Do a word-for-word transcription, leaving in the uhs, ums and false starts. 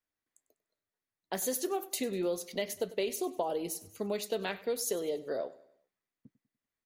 A system of tubules connects the basal bodies from which the macrocilia grow.